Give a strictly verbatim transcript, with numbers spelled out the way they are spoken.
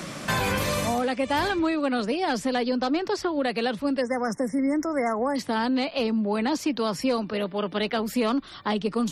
Hola, ¿qué tal? Muy buenos días. El Ayuntamiento asegura que las fuentes de abastecimiento de agua están en buena situación, pero por precaución hay que consumir